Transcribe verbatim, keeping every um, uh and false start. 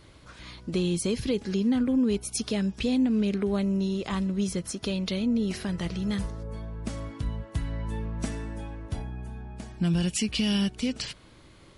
Dia izay Fredilina aloha no entintsika ampiaina melohan'ny anoizantsika indray ny fandalinana. Nambarantsika teto